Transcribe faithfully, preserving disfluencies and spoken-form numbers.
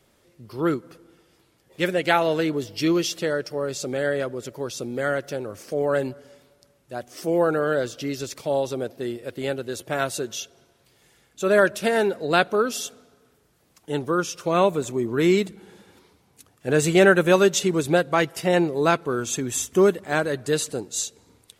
group. Given that Galilee was Jewish territory, Samaria was, of course, Samaritan or foreign. That foreigner, as Jesus calls him at the, at the end of this passage. So there are ten lepers in verse twelve as we read. And as he entered a village, he was met by ten lepers who stood at a distance.